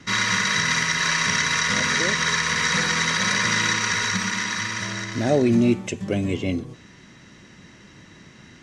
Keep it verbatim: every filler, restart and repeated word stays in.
Now we need to bring it in.